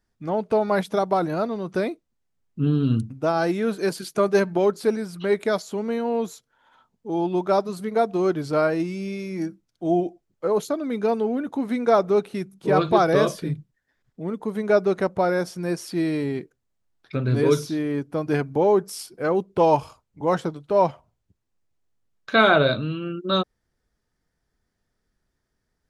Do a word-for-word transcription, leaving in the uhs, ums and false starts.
não estão mais trabalhando, não tem? Hum, Daí os- esses Thunderbolts, eles meio que assumem os, o lugar dos Vingadores. Aí, o, eu, se eu não me engano, o único Vingador que, que pô, que top. aparece, o único Vingador que aparece nesse, Thunderbolts. nesse Thunderbolts é o Thor. Gosta do Thor? Cara, hum, não.